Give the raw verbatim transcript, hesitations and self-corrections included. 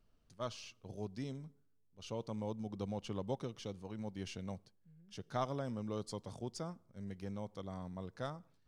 דבש רודים בשעות המאוד מוקדמות של הבוקר, כשהדברים עוד ישנות. כשקר להם, הן לא יוצאות החוצה, הן מגנות על המלכה,